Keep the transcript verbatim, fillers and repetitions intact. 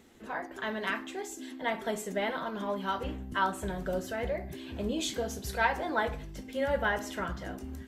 Park. I'm an actress and I play Savannah on Holly Hobby, Allison on Ghost Rider, and you should go subscribe and like to Pinoy Vibes Toronto.